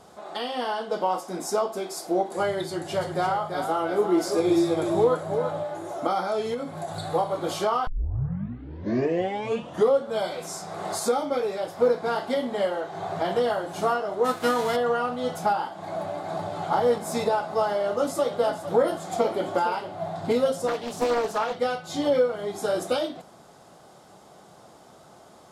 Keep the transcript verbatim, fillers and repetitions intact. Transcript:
And the Boston Celtics, four players are checked out as Anunoby stays in the court. Mahalu, up at the shot. My goodness! Somebody has put it back in there, and they are trying to work their way around the attack. I didn't see that play. It looks like that Bridge took it back. He looks like he says, I got you, and he says, thank you.